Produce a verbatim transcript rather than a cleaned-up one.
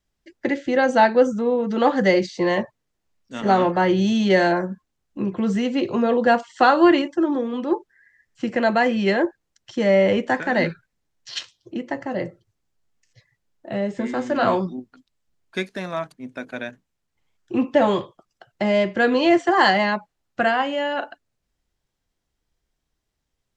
Prefiro as águas do, do Nordeste, né? Sei lá, uma Aham. Bahia. Inclusive, o meu lugar favorito no mundo fica na Bahia, que é Itacaré. Sério? Itacaré. É E sensacional. o, o que que tem lá em Itacaré? Então, é, para mim, é, sei lá, é a praia